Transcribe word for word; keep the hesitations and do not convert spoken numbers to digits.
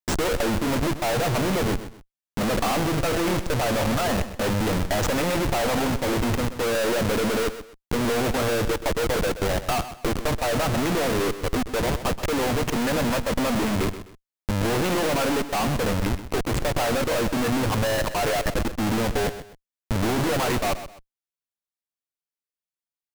तो अल्टीमेटली फायदा हमें लगेगा, मतलब आम जनता को ही इससे फायदा होना है एसडीएम। ऐसा नहीं है कि फायदा वो पॉलिटिशियंस को है या बड़े बड़े उन लोगों को है जो पदों पर रहते हैं। हाँ, उसका फायदा हम ही लोग जब हम अच्छे लोगों को चुनने में मत अपना देंगे, वही लोग हमारे लिए काम करेंगे, तो उसका फायदा तो अल्टीमेटली हमें, हमारे आने वाली पीढ़ियों को, जो भी हमारी बात